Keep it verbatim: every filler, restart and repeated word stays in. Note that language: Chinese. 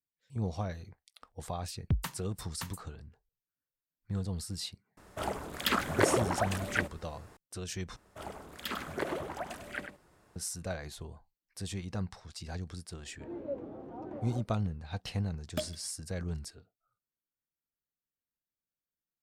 因为我后来我发现择谱是不可能的，没有这种事情，事实上是做不到哲学谱。时代来说，哲学一旦普及，它就不是哲学，因为一般人他天然的就是实在论者。